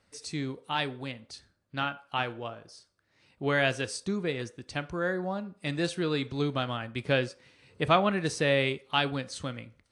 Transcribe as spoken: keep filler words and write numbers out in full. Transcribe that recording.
to I went, not I was. Whereas estuve is the temporary one. And this really blew my mind because if I wanted to say I went swimming,